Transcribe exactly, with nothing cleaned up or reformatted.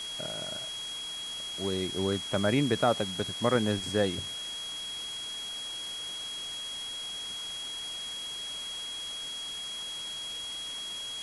و- والتمارين بتاعتك بتتمرن ازاي؟